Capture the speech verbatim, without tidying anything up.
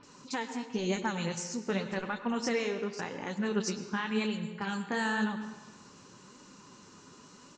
muchacha que ella también es súper enferma con los cerebros, o sea, ella es neurocirujana y le encanta, no,